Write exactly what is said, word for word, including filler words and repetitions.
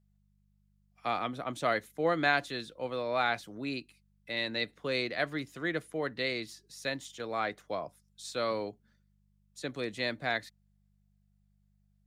Uh, I'm I'm sorry, four matches over the last week, and they've played every three to four days since July twelfth. So simply a jam-packed